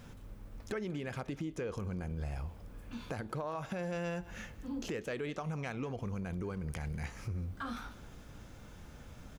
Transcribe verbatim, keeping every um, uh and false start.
ก็ยินดีนะครับที่พี่เจอคนคนนั้นแล้วแต่ก็เสียใจด้วยที่ต้องทำงานร่วมกับคนคนนั้นด้วยเหมือนกันนะ